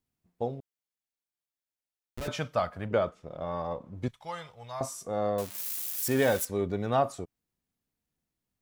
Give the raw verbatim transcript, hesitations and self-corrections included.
Значит так, ребят, биткоин у нас теряет свою доминацию.